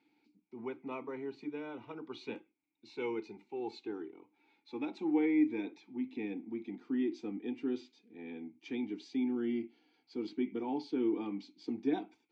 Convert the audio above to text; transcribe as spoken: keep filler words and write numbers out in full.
the width knob right here, see that? one hundred percent. So it's in full stereo. So that's a way that we can we can create some interest and change of scenery, so to speak, but also um, some depth.